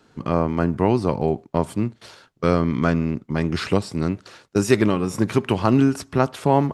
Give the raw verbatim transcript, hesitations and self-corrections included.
äh, meinen Browser au- offen, äh, meinen, meinen geschlossenen. Das ist ja genau, das ist eine Kryptohandelsplattform,